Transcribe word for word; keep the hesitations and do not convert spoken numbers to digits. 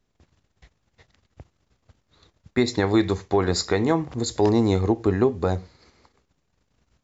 песня выйду в поле с конем в исполнении группы любэ